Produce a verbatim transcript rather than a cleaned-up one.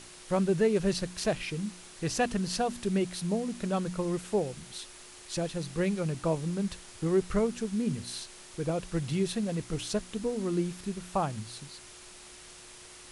From the day of his accession, he set himself to make small economical reforms, such as bring on a government the reproach of meanness, without producing any perceptible relief to the finances.